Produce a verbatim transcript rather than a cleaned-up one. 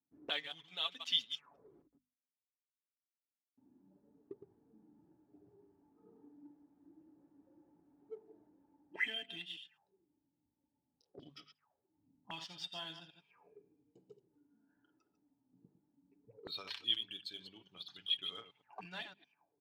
大家拿得起。Fertig. Gut. Ausnahmsweise. Das heißt, eben die zehn Minuten hast du mich nicht gehört? Nein.